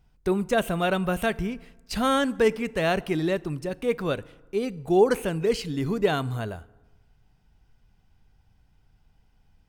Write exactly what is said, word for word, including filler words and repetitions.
तुमच्या समारंभासाठी छानपैकी तयार केलेल्या तुमच्या केकवर एक गोड संदेश लिहू द्या आम्हाला.